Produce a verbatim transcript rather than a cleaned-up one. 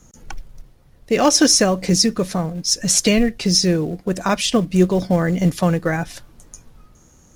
They also sell Kazooka-phones, a standard kazoo with optional bugle horn and phonograph.